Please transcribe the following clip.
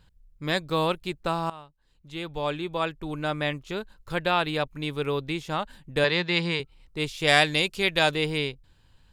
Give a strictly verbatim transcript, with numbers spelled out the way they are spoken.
में गौर कीता हा जे वालीबाल टूर्नामैंट च खढारी अपनी बरोधी शा डरे दे हे ते शैल नेईं खेढा दे हे।